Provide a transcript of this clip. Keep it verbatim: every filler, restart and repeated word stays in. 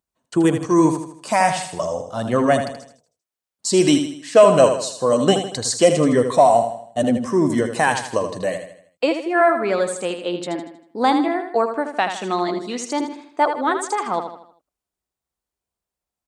to improve cash flow on your rental. See the show notes for a link to schedule your call and improve your cash flow today. If you're a real estate agent, lender, or professional in Houston that wants to help